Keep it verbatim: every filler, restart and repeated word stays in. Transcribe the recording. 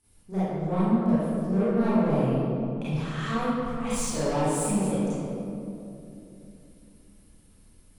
Let one but float my way, and high presto I seize it.